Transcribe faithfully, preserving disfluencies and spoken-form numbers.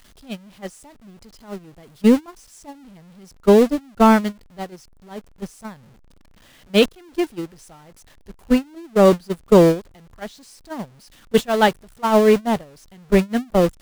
king has sent me to tell you that you must send him his golden garment that is like the sun. Make him give you, besides, the queenly robes of gold and precious stones, which are like the flowery meadows, and bring them both